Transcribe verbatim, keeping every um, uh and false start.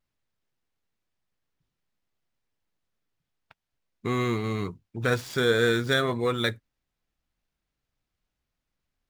امم بس آه، زي ما بقول لك.